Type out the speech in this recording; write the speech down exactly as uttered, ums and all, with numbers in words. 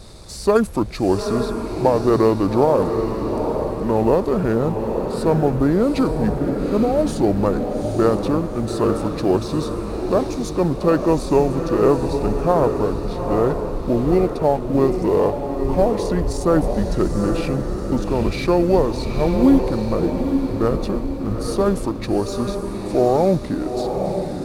safer choices by that other driver. And on the other hand, some of the injured people can also make better and safer choices. That's what's going to take us over to Evanston Chiropractic today, where we'll talk with a car seat safety technician who's going to show us how we can make better and safer choices for our own kids.